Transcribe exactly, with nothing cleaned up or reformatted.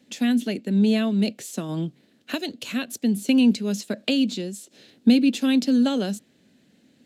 translate the Meow Mix song. Haven't cats been singing to us for ages? Maybe trying to lull us?